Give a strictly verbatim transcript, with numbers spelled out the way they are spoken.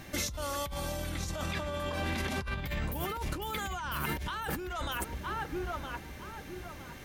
このコーナーはアフロマスアフロマス